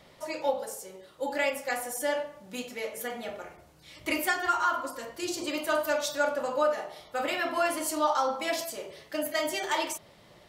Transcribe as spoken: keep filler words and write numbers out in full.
области, Украинская ССР в битве за Днепр. тридцатого августа тысяча девятьсот сорок четвёртого года во время боя за село Албешти Константин Алексеевич